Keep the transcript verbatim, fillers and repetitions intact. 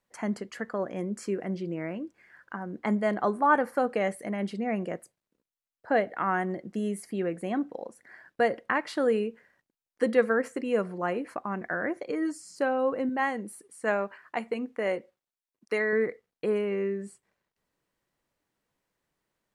tend to trickle into engineering. Um, and then a lot of focus in engineering gets put on these few examples. But actually, the diversity of life on Earth is so immense. So I think that there is